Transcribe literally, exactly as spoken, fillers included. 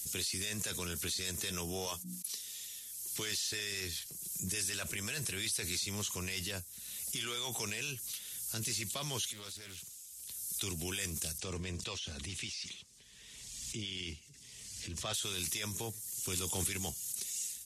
presidenta con el presidente Noboa, pues eh, desde la primera entrevista que hicimos con ella y luego con él, anticipamos que iba a ser turbulenta, tormentosa, difícil. Y el paso del tiempo, pues lo confirmó.